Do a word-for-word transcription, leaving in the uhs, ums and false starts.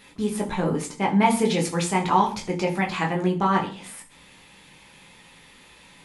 He supposed that messages were sent off to the different heavenly bodies.